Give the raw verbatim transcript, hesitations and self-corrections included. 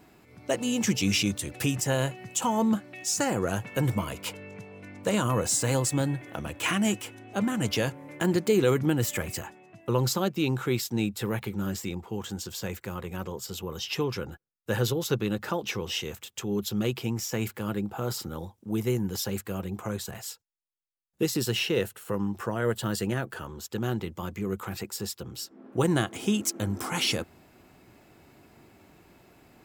Let me introduce you to Peter, Tom, Sarah and Mike. They are a salesman, a mechanic, a manager and a dealer administrator. Alongside the increased need to recognise the importance of safeguarding adults as well as children, there has also been a cultural shift towards making safeguarding personal within the safeguarding process. This is a shift from prioritising outcomes demanded by bureaucratic systems. When that heat and pressure